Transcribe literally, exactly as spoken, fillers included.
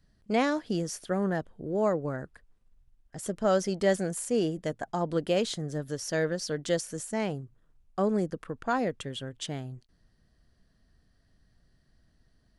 Now he has thrown up war work. I suppose he doesn't see that the obligations of the service are just the same, only the proprietors are chained.